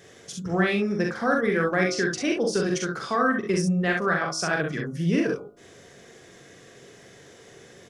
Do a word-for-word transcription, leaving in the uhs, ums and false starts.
bring the card reader right to your table so that your card is never outside of your view.